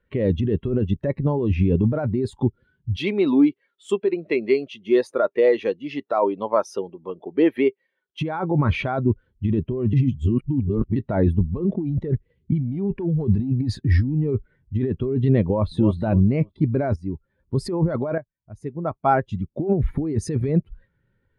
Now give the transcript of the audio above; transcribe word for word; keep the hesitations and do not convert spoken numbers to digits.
que é diretora de tecnologia do Bradesco, Jimmy Lui, superintendente de estratégia digital e inovação do Banco B V, Tiago Machado, diretor de digitais do Banco Inter, e Milton Rodrigues Júnior, diretor de negócios da N E C Brasil. Você ouve agora a segunda parte de como foi esse evento.